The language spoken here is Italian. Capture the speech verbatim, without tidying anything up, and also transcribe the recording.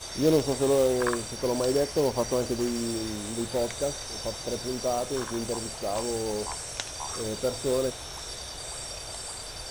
Io non so se, lo, se te l'ho mai detto, ma ho fatto anche dei, dei podcast, ho fatto tre puntate in cui intervistavo eh, persone